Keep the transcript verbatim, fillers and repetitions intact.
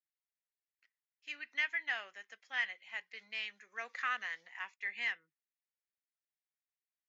He would never know that the planet had been named Rokanan after him.